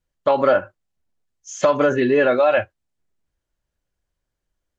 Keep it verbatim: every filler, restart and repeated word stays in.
Só, bra... Só brasileiro agora?